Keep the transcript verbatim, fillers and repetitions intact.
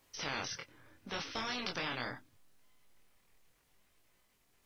Task: the Find banner.